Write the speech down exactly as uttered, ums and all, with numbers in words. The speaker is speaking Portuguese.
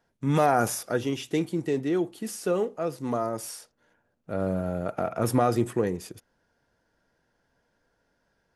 Mas a gente tem que entender o que são as más, ah, as más influências.